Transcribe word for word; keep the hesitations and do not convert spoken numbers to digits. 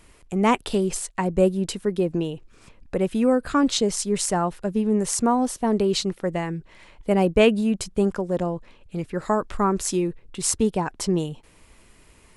In that case, I beg you to forgive me. But if you are conscious yourself of even the smallest foundation for them, then I beg you to think a little, and if your heart prompts you, to speak out to me.